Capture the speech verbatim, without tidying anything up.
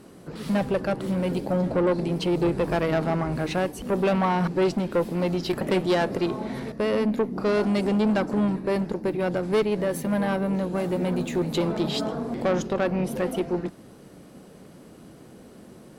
Ne-a plecat un medic-oncolog din cei doi pe care îi aveam angajați. Problema veșnică cu medicii pediatrii, pentru că ne gândim de acum pentru perioada verii, de asemenea avem nevoie de medici urgentiști cu ajutorul administrației publice.